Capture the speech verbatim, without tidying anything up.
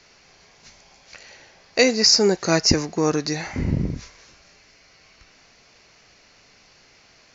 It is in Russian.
эдисон и катя в городе